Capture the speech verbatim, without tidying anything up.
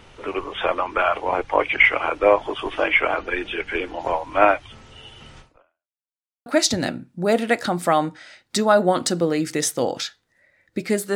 درود و سلام به ارواح پاک شهدا، خصوصا شهدای جبهه مقاومت. Question them. Where did it come from? Do I want to believe this thought? Because the